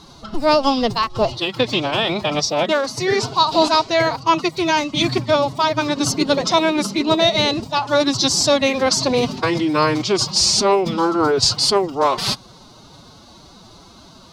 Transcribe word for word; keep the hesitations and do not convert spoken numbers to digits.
Go on the back way. J fifty-nine, kind of sucks. There are serious potholes out there. On fifty-nine, you could go five under the speed limit, ten under the speed limit, and that road is just so dangerous to me. ninety-nine, just so murderous, so rough.